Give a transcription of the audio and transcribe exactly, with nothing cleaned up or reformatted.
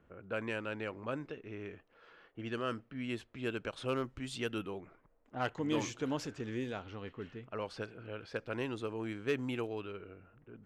d'année en année augmente. Et évidemment, plus il y a de personnes, plus il y a de dons. À combien Donc, justement s'est élevé l'argent récolté ? Alors cette, cette année, nous avons eu vingt mille euros de, de,